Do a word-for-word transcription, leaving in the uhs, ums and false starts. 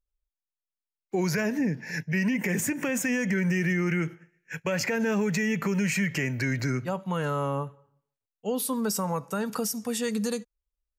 Ozan beni Kasımpaşa'ya gönderiyor. Başkanla hocayı konuşurken duydu. Yapma ya. Olsun be Samat, hem Kasımpaşa'ya giderek